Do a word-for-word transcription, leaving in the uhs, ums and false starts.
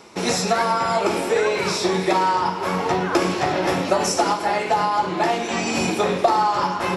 Is naar een feestje ga, dan staat hij daar, mijn lieve pa.